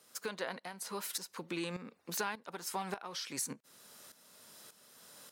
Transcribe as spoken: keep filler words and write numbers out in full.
Es könnte ein ernsthaftes Problem sein, aber das wollen wir ausschließen.